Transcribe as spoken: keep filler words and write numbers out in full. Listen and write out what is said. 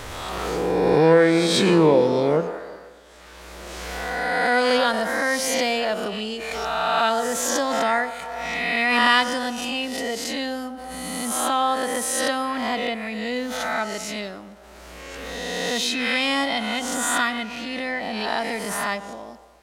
Early on the first day of the week, while it was still dark, Mary Magdalene came to the tomb and saw that the stone had been removed from the tomb. So she ran and went to Simon Peter and the other disciple